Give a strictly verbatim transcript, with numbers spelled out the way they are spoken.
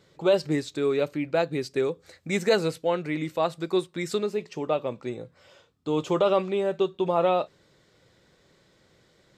Request भेजते हो या फीडबैक भेजते हो, these guys respond really fast because PreSonus एक छोटा कंपनी है. तो छोटा कंपनी है तो तुम्हारा